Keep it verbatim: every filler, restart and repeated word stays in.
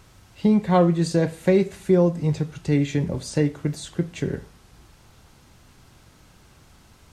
He encourages a faith-filled interpretation of sacred scripture.